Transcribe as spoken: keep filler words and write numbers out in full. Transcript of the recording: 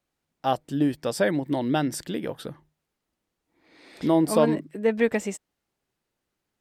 att luta sig mot någon mänsklig också. Någon som... Det brukar sist